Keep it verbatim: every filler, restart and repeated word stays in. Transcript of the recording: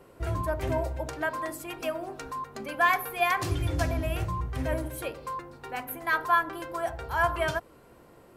જથ્થો ઉપલબ્ધ છે તેવું ડીવાય સીએમ નીતિન પટેલે કહ્યું છે। વેક્સિન આપવા અંગે કોઈ અવ્યવસ્થા